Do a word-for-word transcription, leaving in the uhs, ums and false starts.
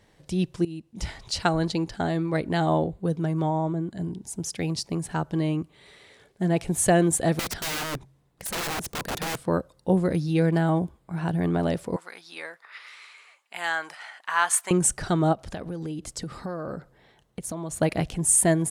deeply challenging time right now with my mom and, and some strange things happening. And I can sense every time, because I haven't spoken to her for over a year now, or had her in my life for over a year. And as things come up that relate to her, it's almost like I can sense